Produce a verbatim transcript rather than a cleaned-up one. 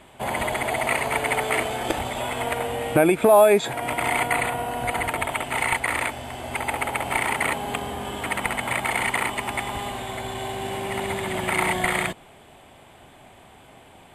Nelly flies.